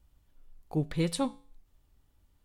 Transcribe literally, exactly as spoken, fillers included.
Gruppetto